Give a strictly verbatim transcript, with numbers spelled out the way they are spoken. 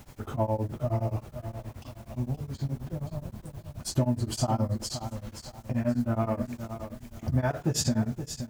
They're called uh, uh, what was it? Uh, Stones of Silence. And uh, uh, Matheson